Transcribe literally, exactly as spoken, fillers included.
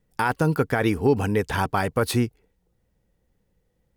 आतङ्ककारी हो भन्ने थाहा पाएपछि